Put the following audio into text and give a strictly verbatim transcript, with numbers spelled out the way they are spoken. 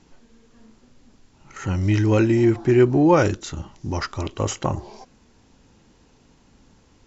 Шамиль Валиев переобувается. Башкортостан.